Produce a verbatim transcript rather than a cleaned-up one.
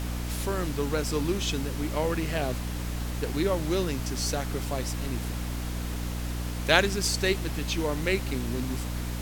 firm the resolution that we already have, that we are willing to sacrifice anything. That is a statement that you are making when you